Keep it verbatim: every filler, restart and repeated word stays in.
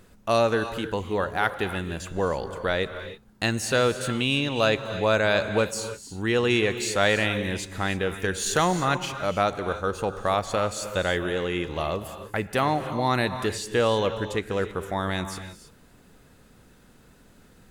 other people who are active in this world, right? And so to me, like what uh, what's really exciting is kind of, there's so much about the rehearsal process that I really love. I don't want to distill a particular performance